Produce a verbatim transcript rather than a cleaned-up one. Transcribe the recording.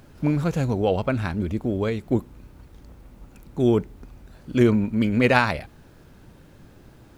มึงไม่เข้าใจกูบอกว่าปัญหาอยู่ที่กูเว้ยกูกูลืมมิงไม่ได้อะ